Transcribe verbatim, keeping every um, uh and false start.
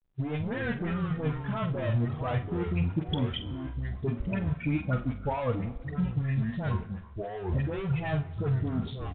The American was combated by taking to push the tendency of equality and they have subdued